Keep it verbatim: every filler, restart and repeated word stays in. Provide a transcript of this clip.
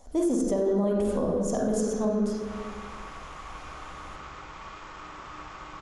"This is delightful," said Missus Hunt.